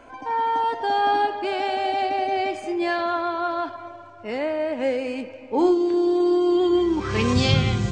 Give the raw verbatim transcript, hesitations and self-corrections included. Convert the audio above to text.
Эй, ухни.